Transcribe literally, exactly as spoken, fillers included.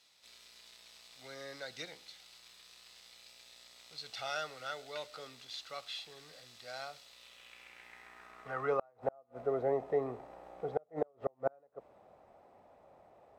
when I didn't. There was a time when I welcomed destruction and death. And I realized now that there was anything, there was nothing that was romantic about it.